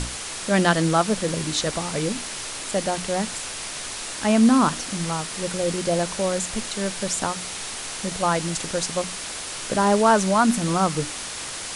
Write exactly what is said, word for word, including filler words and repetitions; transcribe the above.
"You are not in love with her ladyship, are you?" said Doctor X. "I am not in love with Lady Delacour's picture of herself," replied Mister Percival, "but I was once in love with